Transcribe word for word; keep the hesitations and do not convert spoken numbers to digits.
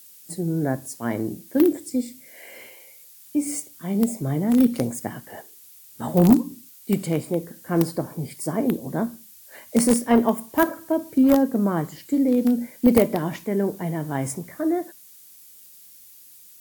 neunzehnhundertzweiundfünfzig ist eines meiner Lieblingswerke. Warum? Die Technik kann es doch nicht sein, oder? Es ist ein auf Packpapier gemaltes Stillleben mit der Darstellung einer weißen Kanne